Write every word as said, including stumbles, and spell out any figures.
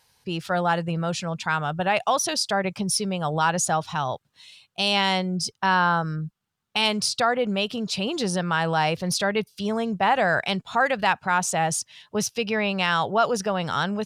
for a lot of the emotional trauma, but I also started consuming a lot of self-help and, um, and started making changes in my life and started feeling better. And part of that process was figuring out what was going on with